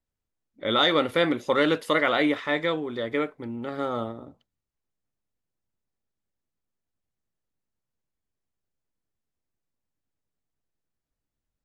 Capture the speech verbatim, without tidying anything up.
لا، ايوه انا فاهم الحريه اللي تتفرج على اي حاجه واللي يعجبك منها.